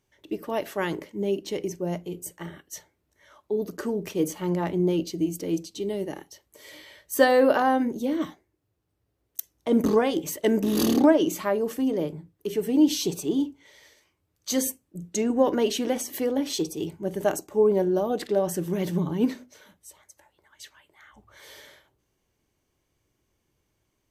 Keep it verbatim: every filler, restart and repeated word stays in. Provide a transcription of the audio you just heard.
To be quite frank, nature is where it's at. All the cool kids hang out in nature these days. Did you know that? So, um, yeah. Embrace, embrace how you're feeling. If you're feeling shitty, just do what makes you less feel less shitty. Whether that's pouring a large glass of red wine. Sounds very nice right now.